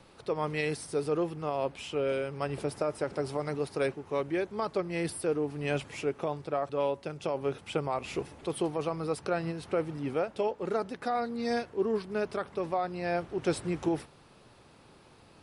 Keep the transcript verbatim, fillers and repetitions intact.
To ma miejsce zarówno przy manifestacjach tak zwanego strajku kobiet, ma to miejsce również przy kontrach do tęczowych przemarszów. To, co uważamy za skrajnie niesprawiedliwe, to radykalnie różne traktowanie uczestników